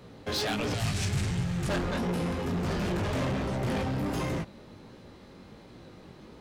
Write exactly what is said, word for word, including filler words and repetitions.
The shadows out.